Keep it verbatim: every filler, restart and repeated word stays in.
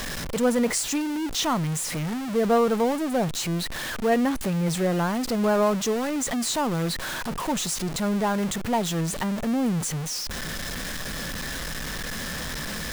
It was an extremely charming sphere, the abode of all the virtues, where nothing is realized, and where all joys and sorrows are cautiously toned down into pleasures and annoyances.